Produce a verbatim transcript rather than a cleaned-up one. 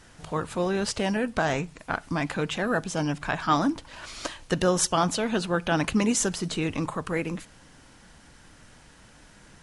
portfolio standard by uh, my co-chair, Representative Kai Holland. The bill's sponsor has worked on a committee substitute incorporating